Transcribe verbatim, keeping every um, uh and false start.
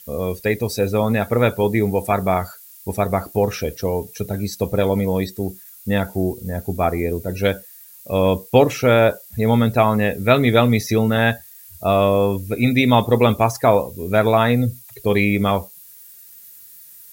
v tejto sezóne a prvé pódium vo farbách, vo farbách Porsche, čo, čo takisto prelomilo istú nejakú, nejakú bariéru. Takže Porsche je momentálne veľmi, veľmi silné. V Indii mal problém Pascal Wehrlein, ktorý mal